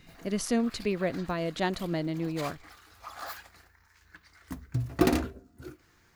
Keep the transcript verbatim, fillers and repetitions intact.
It is assumed to be written by a gentleman in New York.